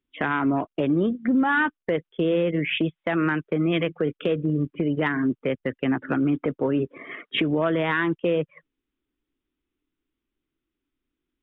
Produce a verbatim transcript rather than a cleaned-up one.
diciamo, enigma perché riuscisse a mantenere quel che è di intrigante, perché naturalmente poi ci vuole anche